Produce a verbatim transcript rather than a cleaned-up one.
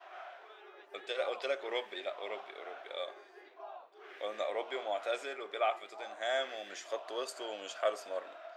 قلت لك قلت لك اوروبي، لا اوروبي اوروبي اه قلنا اوروبي ومعتزل وبيلعب في توتنهام ومش خط وسط ومش حارس مرمى.